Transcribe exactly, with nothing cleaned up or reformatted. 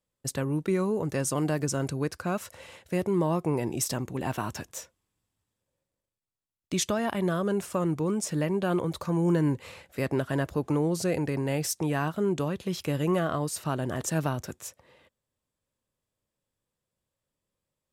Mister Rubio und der Sondergesandte Witkoff werden morgen in Istanbul erwartet. Die Steuereinnahmen von Bund, Ländern und Kommunen werden nach einer Prognose in den nächsten Jahren deutlich geringer ausfallen als erwartet.